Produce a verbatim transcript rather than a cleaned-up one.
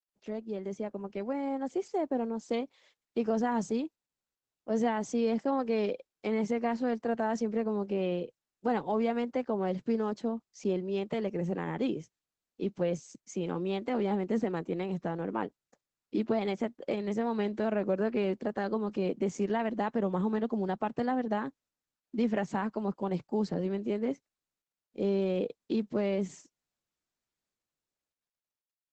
Shrek y él decía como que, bueno, sí sé, pero no sé, y cosas así. O sea, sí, es como que en ese caso él trataba siempre como que, bueno, obviamente como él es Pinocho, si él miente le crece la nariz. Y pues si no miente, obviamente se mantiene en estado normal. Y pues en ese, en ese momento recuerdo que él trataba como que decir la verdad, pero más o menos como una parte de la verdad, disfrazada como con excusas, ¿sí me entiendes? Eh, y pues